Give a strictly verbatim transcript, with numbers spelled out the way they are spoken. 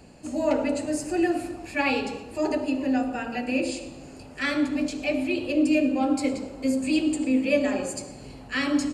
War which was full of pride for the people of Bangladesh, and which every Indian wanted this dream to be realized. And